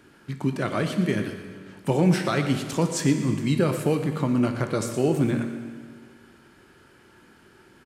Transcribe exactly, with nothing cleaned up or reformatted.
wie gut erreichen werde. Warum steige ich trotz hin und wieder vorgekommener Katastrophen